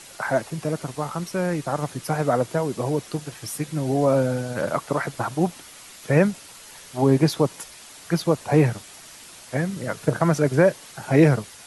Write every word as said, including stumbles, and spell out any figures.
حلقتين تلاتة أربعة خمسة يتعرف يتصاحب على بتاعه ويبقى هو الطب في السجن وهو أكتر واحد محبوب. فاهم؟ وجس وات جس وات هيهرب. فاهم؟ يعني في الخمس أجزاء هيهرب.